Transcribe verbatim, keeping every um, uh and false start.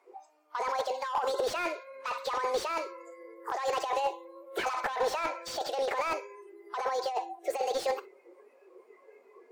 آدمایی که ناامید میشن، بدگمان میشن، خدای نکرده طلبکار میشن، شکوه میکنن، آدمایی که تو زندگیشون